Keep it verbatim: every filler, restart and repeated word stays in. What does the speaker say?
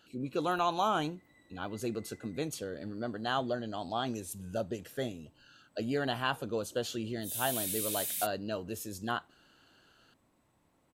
we could learn online. And I was able to convince her. And remember, now learning online is the big thing. A year and a half ago, especially here in Thailand, they were like, uh, no, this is not.